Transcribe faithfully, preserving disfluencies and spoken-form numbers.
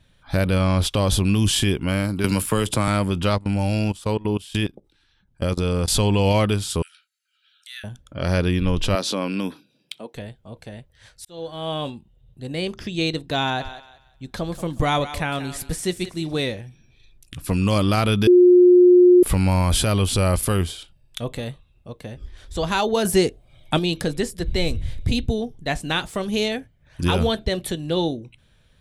Had to uh, start some new shit, man. This is my first time ever dropping my own solo shit as a solo artist, so yeah, I had to, you know, try something new. Okay, okay. So, um, the name Creative God, you coming from Broward County, specifically where? From North Lauderdale, from uh, Shallow Side first. Okay, okay. So how was it? I mean, because this is the thing. People that's not from here, yeah. I want them to know